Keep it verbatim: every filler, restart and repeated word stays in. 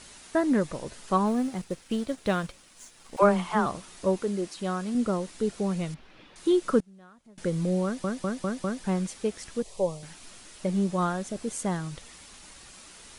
thunderbolt fallen at the feet of Dantes, or hell opened its yawning gulf before him, he could not have been more or, or, or, or transfixed with horror than he was at the sound.